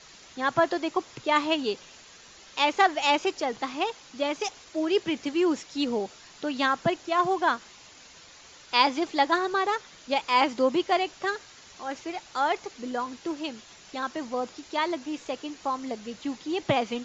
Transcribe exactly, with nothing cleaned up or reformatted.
यहाँ पर तो देखो क्या है, ये ऐसा ऐसे चलता है जैसे पूरी पृथ्वी उसकी हो। तो यहाँ पर क्या होगा, एज इफ लगा हमारा, या एज दो भी करेक्ट था, और फिर अर्थ बिलोंग टू हिम। यहाँ पे वर्ब की क्या लग गई, सेकंड फॉर्म लग गई, क्योंकि ये प्रेजेंट